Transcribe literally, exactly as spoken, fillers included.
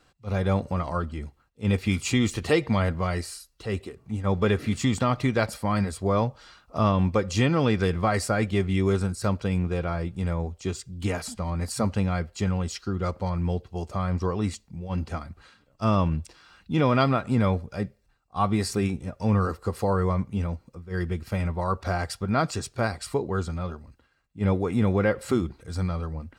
but I don't want to argue. And if you choose to take my advice, take it, you know, but if you choose not to, that's fine as well. Um, but generally the advice I give you isn't something that I, you know, just guessed on. It's something I've generally screwed up on multiple times, or at least one time. Um, you know, and I'm not, you know, I obviously owner of Kifaru, I'm, you know, a very big fan of our packs, but not just packs. Footwear is another one. You know what, you know, whatever, food is another one.